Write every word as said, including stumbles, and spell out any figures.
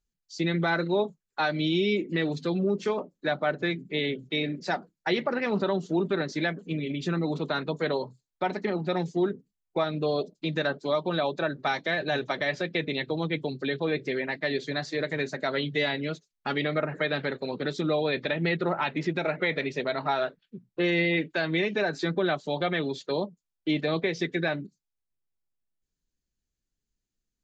Sin embargo, a mí me gustó mucho la parte, eh, que- o sea, hay partes que me gustaron full, pero en sí la, en el inicio no me gustó tanto, pero partes que me gustaron full cuando interactuaba con la otra alpaca, la alpaca esa que tenía como que complejo de que ven acá, yo soy una señora que te saca veinte años, a mí no me respetan, pero como tú eres un lobo de tres metros, a ti sí te respetan y se va enojada. Eh, también la interacción con la foca me gustó y tengo que decir que también